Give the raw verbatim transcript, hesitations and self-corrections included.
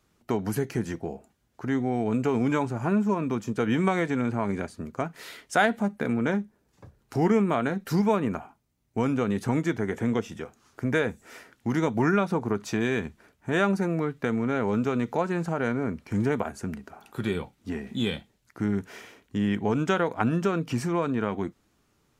또 무색해지고 그리고 원전 운영사 한수원도 진짜 민망해지는 상황이지 않습니까? 사이파 때문에 보름 만에 두 번이나 원전이 정지되게 된 것이죠. 근데 우리가 몰라서 그렇지 해양생물 때문에 원전이 꺼진 사례는 굉장히 많습니다. 그래요? 예. 예. 그 이 원자력 안전기술원이라고